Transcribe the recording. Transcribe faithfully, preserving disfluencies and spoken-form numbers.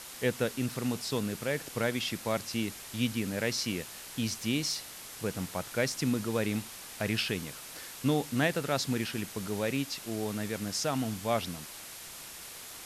Это информационный проект правящей партии «Единая Россия». И здесь, в этом подкасте, мы говорим о решениях. Но на этот раз мы решили поговорить о, наверное, самом важном.